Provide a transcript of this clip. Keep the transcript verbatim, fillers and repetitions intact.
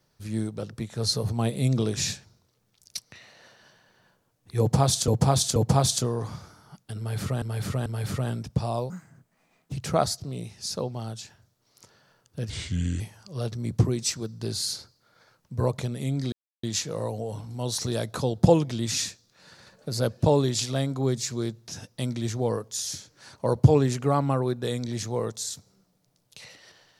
you, but because of my English, your pastor, pastor, pastor, and my friend, my friend, my friend Paul, he trusts me so much that he let me preach with this broken English, or mostly I call Polglish, as a Polish language with English words, or Polish grammar with the English words.